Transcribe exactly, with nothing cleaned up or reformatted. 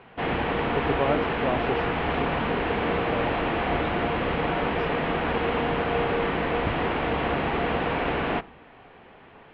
It divides the process into two